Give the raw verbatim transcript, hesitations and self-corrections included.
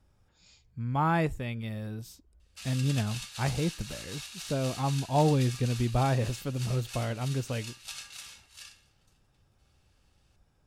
My thing is, and you know, I hate the Bears, so I'm always going to be biased for the most part. I'm just like,